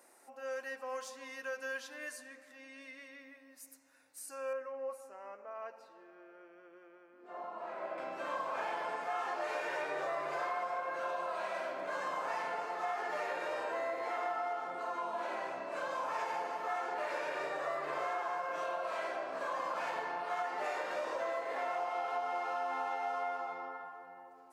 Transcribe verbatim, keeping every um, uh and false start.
De l'Évangile de Jésus-Christ, selon saint Matthieu. Noël, Noël, Alléluia, Noël, Noël, Alléluia, Noël, Noël, Alléluia, Noël, Noël, Alléluia.